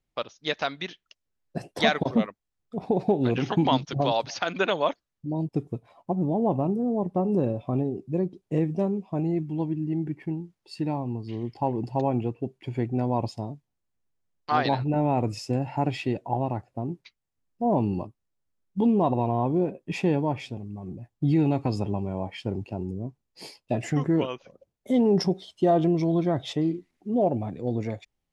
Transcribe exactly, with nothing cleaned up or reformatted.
parası. Yeten bir E, yer tamam. kurarım. Bence Olur. çok mantıklı abi. Mantıklı. Sende ne var? Mantıklı. Abi valla bende ne var? Ben de hani direkt evden hani bulabildiğim bütün silahımızı, tav tabanca, top, tüfek ne varsa Allah Aynen. ne verdiyse her şeyi alaraktan, tamam mı? Bunlardan abi şeye başlarım ben de. Yığınak hazırlamaya başlarım kendime. Yani Çok çünkü mantıklı. en çok ihtiyacımız olacak şey normal olacak.